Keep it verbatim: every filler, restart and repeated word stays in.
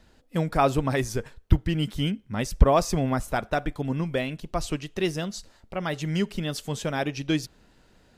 Em um caso mais tupiniquim, mais próximo, uma startup como Nubank passou de trezentos para mais de mil e quinhentos funcionários de dois